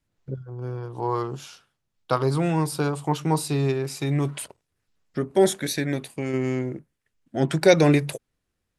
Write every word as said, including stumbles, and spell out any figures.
Euh, ouais, je- t'as raison, hein, ça, franchement, c'est, c'est notre. Je pense que c'est notre. euh, En tout cas, dans les trois.